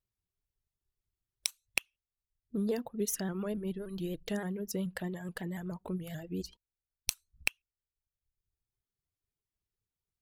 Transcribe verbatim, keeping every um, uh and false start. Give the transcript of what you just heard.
Nja kubisaamu emirundi etaano zenkanankana amakumi abiri.